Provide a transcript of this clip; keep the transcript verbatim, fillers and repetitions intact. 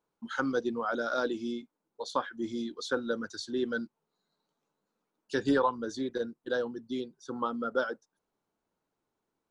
محمد وعلى آله وصحبه وسلم تسليما كثيرا مزيدا إلى يوم الدين. ثم أما بعد،